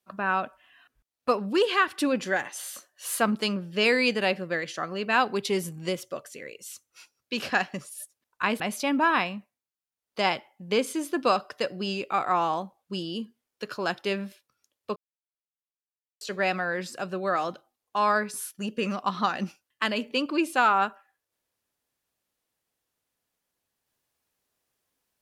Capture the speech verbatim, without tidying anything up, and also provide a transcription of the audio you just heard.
about. But we have to address something very that I feel very strongly about, which is this book series. Because I, I stand by that this is the book that we are all, we, the collective book Instagrammers of the world, are sleeping on. And I think we saw